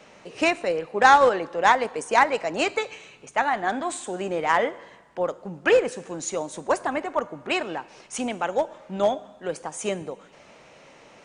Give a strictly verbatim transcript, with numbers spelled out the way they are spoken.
El jefe del jurado electoral especial de Cañete está ganando su dineral por cumplir su función, supuestamente por cumplirla. Sin embargo, no lo está haciendo.